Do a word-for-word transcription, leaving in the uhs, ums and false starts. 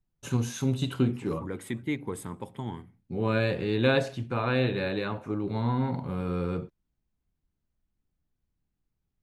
son, son petit truc, tu Faut vois. l'accepter, quoi, c'est important, hein. Ouais, et là, ce qui paraît, elle est allée un peu loin. Euh,